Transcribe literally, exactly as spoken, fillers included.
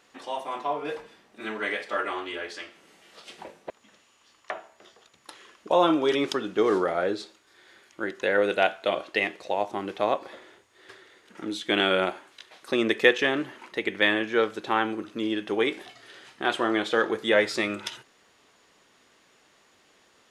Cloth on top of it, and then we're going to get started on the icing. While I'm waiting for the dough to rise, right there with that damp cloth on the top, I'm just going to clean the kitchen, take advantage of the time needed to wait. And that's where I'm going to start with the icing.